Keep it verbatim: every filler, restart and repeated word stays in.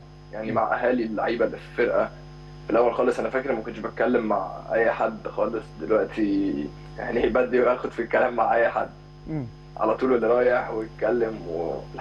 يعني مع اهالي اللعيبه اللي في الفرقه. في الاول خالص انا فاكر ما كنتش بتكلم مع اي حد خالص، دلوقتي يعني بدي باخد في الكلام مع اي حد على طول، اللي رايح ويتكلم و